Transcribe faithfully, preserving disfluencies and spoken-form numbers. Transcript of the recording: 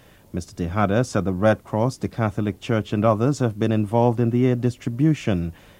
Mister Tejada said the Red Cross, the Catholic Church and others have been involved in the aid distribution.